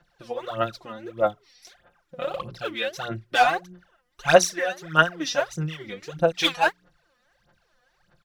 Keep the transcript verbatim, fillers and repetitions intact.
اتفاق ناراحت کننده و طبیعتاً بعد تسلیت من به شخص نمیگم، چون تا چون تا